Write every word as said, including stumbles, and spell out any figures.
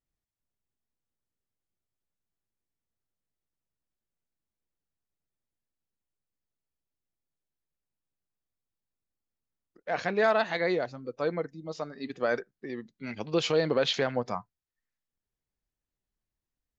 اخليها رايحه جايه عشان التايمر دي مثلا ايه بتبقى محدوده شويه، ما بقاش فيها متعه.